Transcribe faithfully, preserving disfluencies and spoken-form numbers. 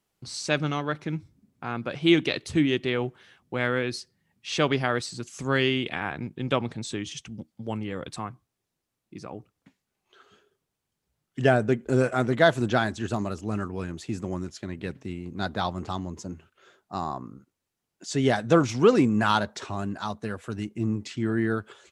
seven, I reckon. Um, but he'll get a two-year deal, whereas Shelby Harris is a three, and Ndamukong Suh is just one year at a time. He's old. Yeah, the uh, the guy for the Giants you're talking about is Leonard Williams. He's the one that's going to get the, not Dalvin Tomlinson. Um, so, yeah, there's really not a ton out there for the interior.